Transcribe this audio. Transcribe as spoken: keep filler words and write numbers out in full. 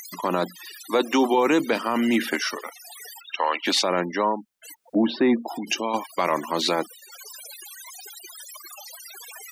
کند و دوباره به هم می‌فشرد تا آنکه سرانجام بوسه کوتاه بر آنها زد.